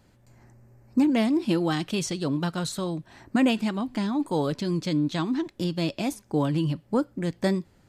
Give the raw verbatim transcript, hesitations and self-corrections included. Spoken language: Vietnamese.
Nhắc đến hiệu quả khi sử dụng bao cao su, mới đây theo báo cáo của chương trình chống H I V S của Liên Hiệp Quốc đưa tin,